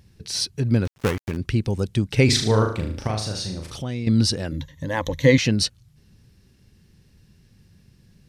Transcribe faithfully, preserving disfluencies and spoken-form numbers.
It's administration, people that do casework and processing of claims and, and applications.